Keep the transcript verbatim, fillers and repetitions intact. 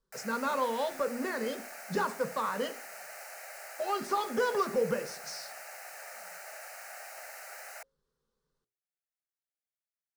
Now, not all, but many justified it on some biblical basis.